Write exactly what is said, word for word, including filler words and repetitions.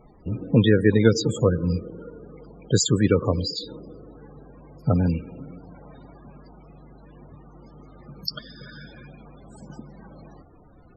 und dir williger zu folgen, bis du wiederkommst. Amen.